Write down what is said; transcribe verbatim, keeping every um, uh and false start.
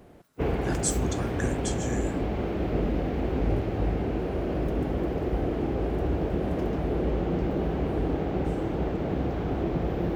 That's what I'm going to do.